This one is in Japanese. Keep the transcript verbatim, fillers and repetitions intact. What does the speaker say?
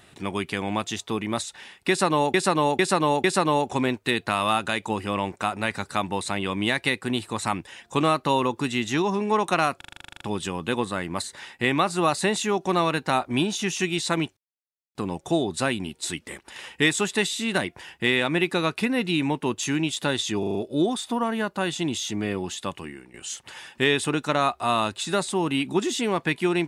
のご意見をお待ちしております。今朝の今朝の今朝の今朝のコメンテーターは外交評論家内閣官房参与三宅邦彦さん。この後ろくじじゅうごふん頃から登場でございます。えー、まずは先週行われた民主主義サミットの功罪について、えー、そしてしちじ台、えー、アメリカがケネディ元駐日大使をオーストラリア大使に指名をしたというニュース、えー、それからあ岸田総理ご自身は北京オリン